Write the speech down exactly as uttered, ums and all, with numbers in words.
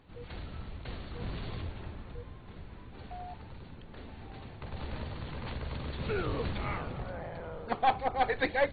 I think I